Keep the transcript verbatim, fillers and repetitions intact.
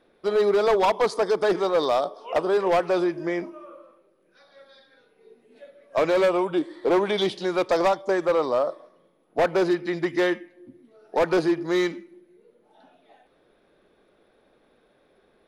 ಅದನ್ನ ಇವರೆಲ್ಲ ವಾಪಸ್ ತಗೋತಾ ಇದ್ದಾರಲ್ಲ, ಅದ್ರೇನು ವಾಟ್ ಡಸ್ ಇಟ್ ಮೀನ್? ಅವನ್ನೆಲ್ಲ ರೌಡಿ ರೌಡಿ ಲಿಸ್ಟ್ ನಿಂದ ತೆಗೆದಾಕ್ತಾ ಇದ್ದಾರಲ್ಲ, what does it indicate? What does it mean?